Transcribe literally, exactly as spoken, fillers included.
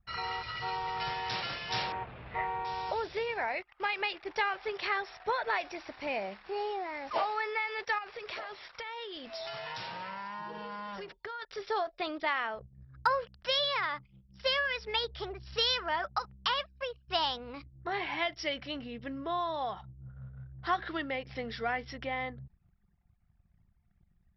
Or zero might make the dancing cow spotlight disappear. Zero. Oh, and then the dancing cow stage. We've got to sort things out. Oh dear! Zero is making zero of everything. My head's aching even more. How can we make things right again?